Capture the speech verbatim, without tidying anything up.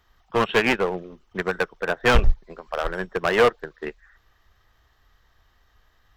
conseguido un nivel de cooperación incomparablemente mayor que el que